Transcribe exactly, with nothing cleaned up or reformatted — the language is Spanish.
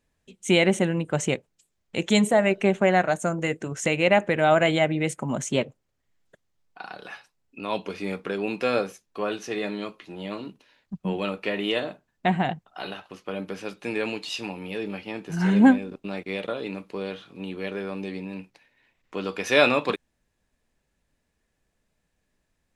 Sí, eres el único ciego. Eh, ¿Quién sabe qué fue la razón de tu ceguera, pero ahora ya vives como ciego? Ala. No, pues si me preguntas cuál sería mi opinión, o bueno, ¿qué haría? Ajá. Ala, pues para empezar tendría muchísimo miedo. Imagínate estar en medio de una guerra y no poder ni ver de dónde vienen, pues lo que sea, ¿no? Porque